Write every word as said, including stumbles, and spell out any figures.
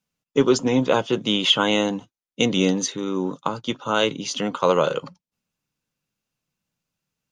It was named after the Cheyenne Indians who occupied eastern Colorado.